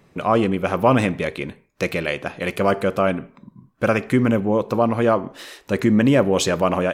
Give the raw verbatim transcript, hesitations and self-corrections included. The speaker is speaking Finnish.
aiemmin vähän vanhempiakin tekeleitä, eli vaikka jotain peräti kymmenen vuotta vanhoja tai kymmeniä vuosia vanhoja